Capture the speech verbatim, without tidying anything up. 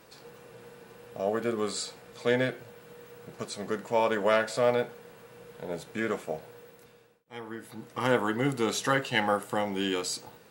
All we did was clean it and put some good quality wax on it, and it's beautiful. I, I have removed the strike hammer from the uh,